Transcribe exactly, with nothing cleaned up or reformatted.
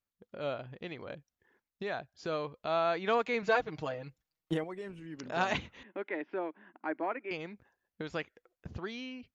Uh, anyway, yeah. So, uh, you know what games I've been playing? Yeah, what games have you been playing? Uh, okay, so I bought a game. It was like three